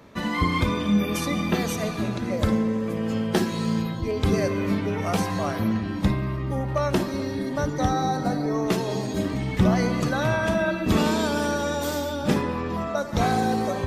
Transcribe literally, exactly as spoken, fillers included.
The sickness and in health till death do us part, upang di magkalayo kailanman pagkat